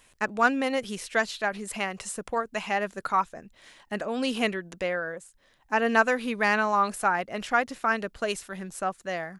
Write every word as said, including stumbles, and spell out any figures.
At one minute he stretched out his hand to support the head of the coffin, and only hindered the bearers. At another he ran alongside and tried to find a place for himself there.